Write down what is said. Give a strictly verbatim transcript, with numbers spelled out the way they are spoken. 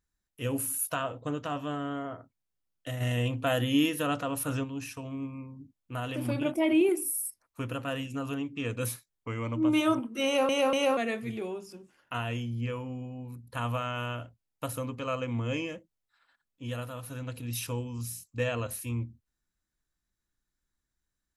Eu, f- tá, quando eu tava, é, em Paris, ela tava fazendo um show na Você foi pra Alemanha. Paris? Fui pra Paris nas Olimpíadas. Foi o ano passado. Meu Deus, maravilhoso. Aí eu tava passando pela Alemanha e ela tava fazendo aqueles shows dela, assim,